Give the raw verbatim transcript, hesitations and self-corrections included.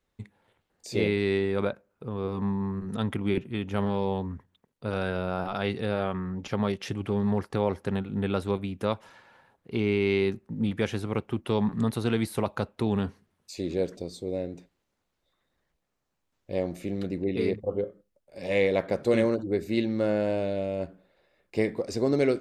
Sì. E vabbè, ehm, anche lui, eh, diciamo, eh, ha, ehm, diciamo, ha ceduto molte volte nel- nella sua vita e mi piace soprattutto, non so se l'hai visto, L'Accattone. Sì, certo, assolutamente. È un film di quelli che E, proprio... È L'Accattone è sì, uno di quei film eh, che qu- secondo me lo,